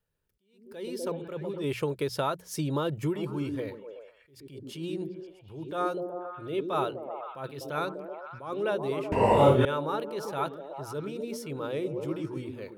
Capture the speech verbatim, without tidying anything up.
कई संप्रभु देशों के साथ सीमा जुड़ी हुई है। इसकी चीन, भूटान, नेपाल, पाकिस्तान, बांग्लादेश और म्यांमार के साथ ज़मीनी सीमाएँ जुड़ी हुई हैं।